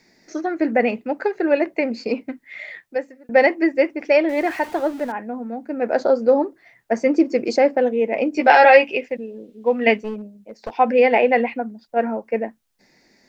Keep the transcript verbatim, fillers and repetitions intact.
خصوصًا في البنات، ممكن في الولاد تمشي بس في البنات بالذات بتلاقي الغيرة حتى غصبٍ عنهم، ممكن ما يبقاش قصدهم، بس أنتِ بتبقي شايفة الغيرة. أنتِ بقى رأيِك إيه في الجملة دي؟ إن الصحاب هي العيلة اللي إحنا بنختارها وكده؟